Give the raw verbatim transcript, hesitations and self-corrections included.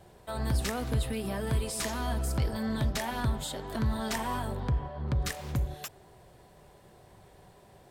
On this road, which reality sucks. Feeling them down, shut them all out.